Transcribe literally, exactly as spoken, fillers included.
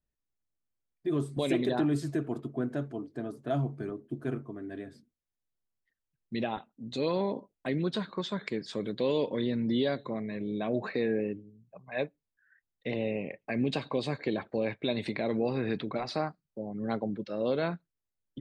Digo, Bueno, sé que tú lo mira, hiciste por tu cuenta por temas de trabajo, pero ¿tú qué recomendarías? mira, yo hay muchas cosas que, sobre todo hoy en día con el auge del internet, eh, hay muchas cosas que las podés planificar vos desde tu casa con una computadora